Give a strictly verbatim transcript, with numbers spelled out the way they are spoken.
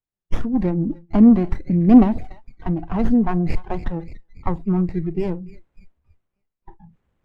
Zudem endet in Minas eine Eisenbahnstrecke aus Montevideo.